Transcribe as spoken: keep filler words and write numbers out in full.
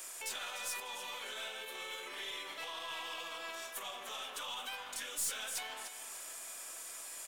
Just for everyone, from the dawn till set.